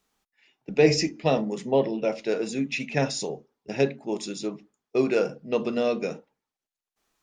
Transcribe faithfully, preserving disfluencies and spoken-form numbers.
The basic plan was modeled after Azuchi Castle, the headquarters of Oda Nobunaga.